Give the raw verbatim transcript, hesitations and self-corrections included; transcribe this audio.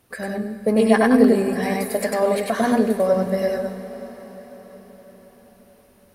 können, wenn Ihre Angelegenheit vertraulich behandelt worden wäre.